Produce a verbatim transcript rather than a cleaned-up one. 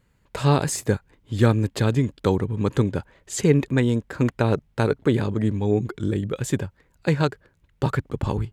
ꯊꯥ ꯑꯁꯤꯗ ꯌꯥꯝꯅ ꯆꯥꯗꯤꯡ ꯇꯧꯔꯕ ꯃꯇꯨꯡꯗ ꯁꯦꯟ ꯃꯌꯦꯡ ꯈꯪꯇꯥ-ꯇꯥꯔꯛꯄ ꯌꯥꯕꯒꯤ ꯃꯋꯣꯡ ꯂꯩꯕ ꯑꯁꯤꯗ ꯑꯩꯍꯥꯛ ꯄꯥꯈꯠꯄ ꯐꯥꯎꯏ ꯫